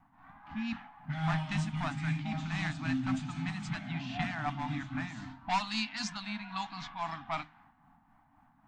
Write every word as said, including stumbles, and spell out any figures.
key participants or key players when it comes to minutes that you share among your players. Paulie is the leading local scorer para